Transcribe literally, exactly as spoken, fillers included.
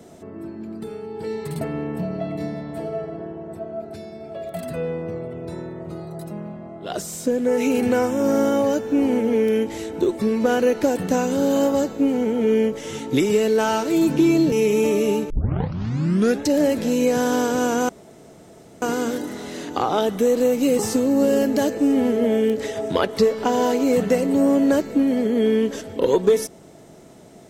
ලස්සන හිනාවක් දුක්බර කතාවක් ලියලා ඉගිලීමට ගියා ආදරයේ සුවඳක් මට ආයේ දැනුණත් ඔබ